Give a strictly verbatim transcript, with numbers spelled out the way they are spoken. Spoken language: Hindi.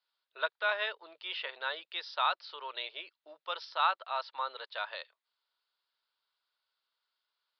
लगता है उनकी शहनाई के सात सुरों ने ही ऊपर सात आसमान रचा है।